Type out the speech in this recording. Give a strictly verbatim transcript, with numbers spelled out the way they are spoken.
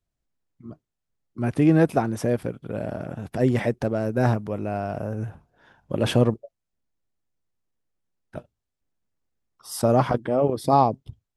ما ما تيجي نطلع نسافر آه، في اي حتة بقى، دهب ولا ولا شرم؟ الصراحة الجو صعب.